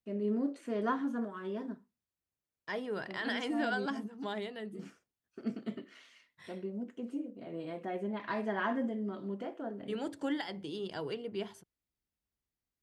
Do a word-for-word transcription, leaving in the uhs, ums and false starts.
كان بيموت في لحظة معينة. أيوه، كان أنا كل عايزة شوية بقى بيموت. اللحظة المعينة دي. كان بيموت كتير، يعني انت عايزين عايزة العدد الموتات ولا ايه؟ بيموت كل قد إيه أو إيه اللي بيحصل؟